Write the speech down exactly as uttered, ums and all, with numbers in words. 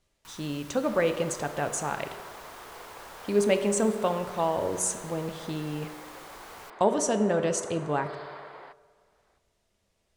He took a break and stepped outside. He was making some phone calls when he all of a sudden noticed a black